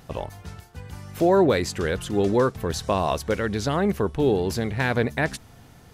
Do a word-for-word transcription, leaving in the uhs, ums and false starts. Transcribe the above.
Four-way strips will work for spas but are designed for pools and have an extra